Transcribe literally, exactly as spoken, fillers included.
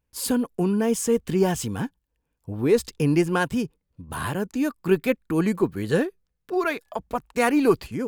सन् उन्नाइस सय त्रियासीमा वेस्ट इन्डिजमाथि भारतीय क्रिकेट टोलीको विजय पुरै अपत्यारिलो थियो!